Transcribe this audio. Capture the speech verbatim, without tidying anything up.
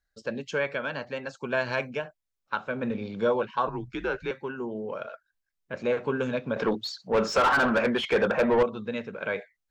استنيت شويه كمان هتلاقي الناس كلها هجه، حرفيا من الجو الحر وكده، هتلاقي كله هتلاقي كله هناك متروس. والصراحه انا ما بحبش كده، بحب برضو الدنيا تبقى رايقه.